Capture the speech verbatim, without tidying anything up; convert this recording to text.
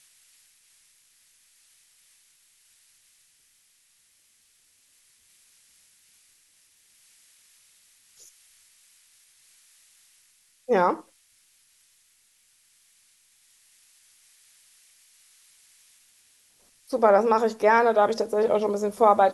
Ja. Super, das mache ich gerne. Da habe ich tatsächlich auch schon ein bisschen Vorarbeit